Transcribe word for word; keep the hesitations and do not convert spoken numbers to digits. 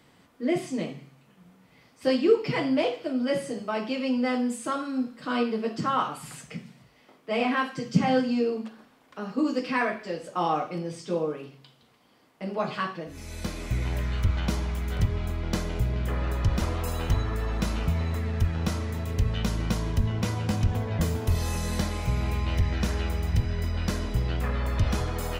listening. So you can make them listen by giving them some kind of a task. They have to tell you uh, who the characters are in the story and what happened.